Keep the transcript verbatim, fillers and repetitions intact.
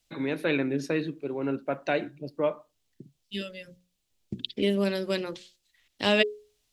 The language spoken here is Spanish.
La comida tailandesa es súper buena, el pad thai, ¿lo has probado? Sí, obvio. Y es bueno, es bueno. A ver.